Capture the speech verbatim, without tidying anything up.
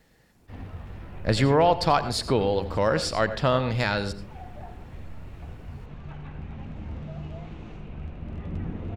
As you were all taught in school, of course, our tongue has